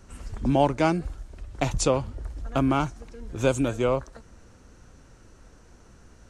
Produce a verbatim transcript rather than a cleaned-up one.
Morgan, eto, yma, ddefnyddio